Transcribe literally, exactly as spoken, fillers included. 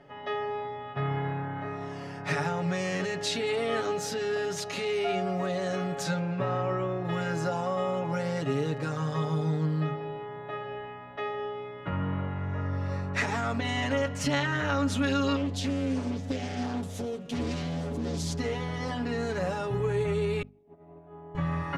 How many chances came when tomorrow was already gone? How many times will we choose that forgiveness stand in our way?